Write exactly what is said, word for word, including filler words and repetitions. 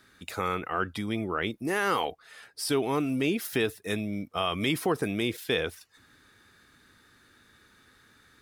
Con are doing right now. So on May fifth and uh, May fourth and May fifth,